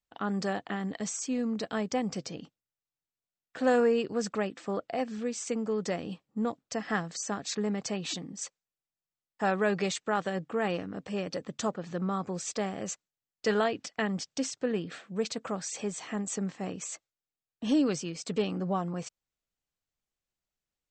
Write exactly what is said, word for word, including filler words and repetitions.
under an assumed identity. Chloe was grateful every single day not to have such limitations. Her roguish brother Graham appeared at the top of the marble stairs, delight and disbelief writ across his handsome face. He was used to being the one with